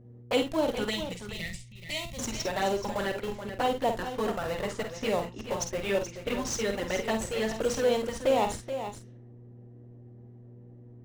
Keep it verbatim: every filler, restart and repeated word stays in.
El puerto de Algeciras se ha posicionado como la principal plataforma de recepción y posterior distribución de mercancías procedentes de Asia.